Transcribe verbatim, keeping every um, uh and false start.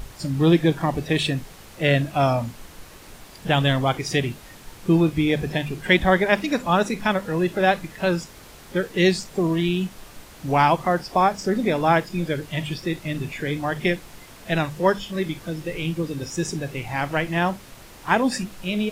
some really good competition in um, down there in Rocket City. Who would be a potential trade target? I think it's honestly kind of early for that because there is three wildcard spots. There's going to be a lot of teams that are interested in the trade market. And unfortunately, because of the Angels and the system that they have right now, I don't see any